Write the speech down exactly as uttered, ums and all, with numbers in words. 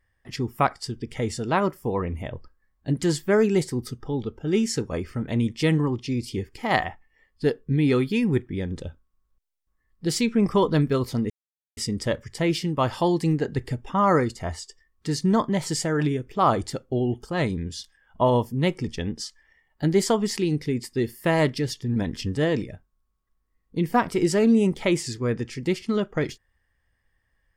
actual facts of the case allowed for in Hill, and does very little to pull the police away from any general duty of care that me or you would be under. The Supreme Court then built on this interpretation by holding that the Caparo test does not necessarily apply to all claims of negligence, and this obviously includes the fair Justin mentioned earlier. In fact, it is only in cases where the traditional approach